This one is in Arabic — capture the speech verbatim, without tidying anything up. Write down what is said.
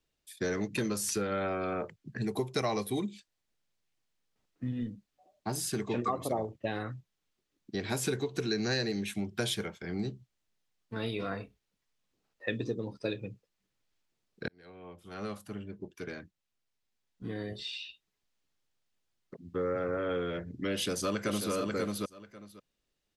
يعني ممكن بس آه، هليكوبتر على طول. امم حاسس عشان هليكوبتر اسرع بصراحة. وبتاع. يعني حاسس هليكوبتر لأنها يعني مش منتشرة، فاهمني؟ ايوه ايوه، تحب تبقى مختلف انت. يعني اه فأنا بختار الهليكوبتر يعني. ماشي. طب آه، ماشي، هسألك أنا ماشي، سؤال هسألك أنا طيب. سؤال.